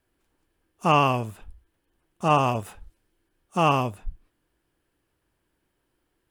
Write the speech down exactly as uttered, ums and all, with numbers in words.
of, of, of.